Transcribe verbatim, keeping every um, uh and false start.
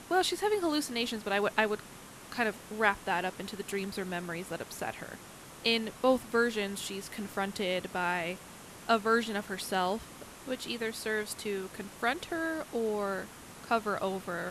Well, she's having hallucinations, but I would I would kind of wrap that up into the dreams or memories that upset her. In both versions, she's confronted by a version of herself, which either serves to confront her or cover over